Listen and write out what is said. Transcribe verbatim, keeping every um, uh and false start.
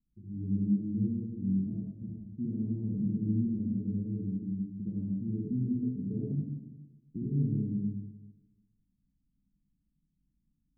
Je m'amusais, je n'ai pas particulièrement euh, plaisir à gérer, je, je trouvais un peu inefficace. Et euh,